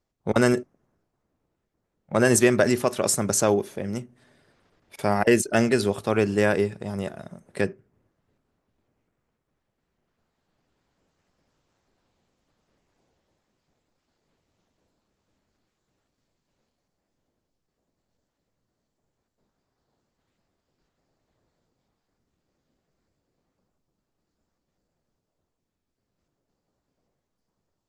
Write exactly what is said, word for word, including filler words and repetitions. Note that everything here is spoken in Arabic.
وانا وانا نسبيا بقالي فتره اصلا بسوف، فاهمني؟ فعايز انجز واختار اللي هي ايه يعني كده.